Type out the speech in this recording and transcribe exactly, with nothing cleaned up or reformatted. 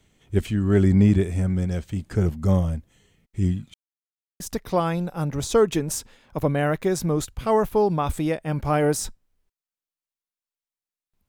if you really needed him and if he could have gone, he... decline and resurgence of America's most powerful mafia empires.